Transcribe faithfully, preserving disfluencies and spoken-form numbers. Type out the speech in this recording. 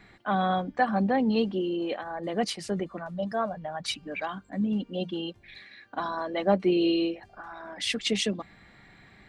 아, 다 한다 얘기 아 내가 치서 되거나 맹가라 내가 치겨라. 아니 얘기 아 내가 디 아, 숙치슈